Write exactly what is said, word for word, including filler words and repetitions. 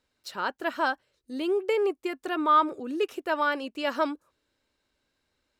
छात्रः लिङ्क्डिन् इत्यत्र माम् उल्लिखितवान् इति अहम्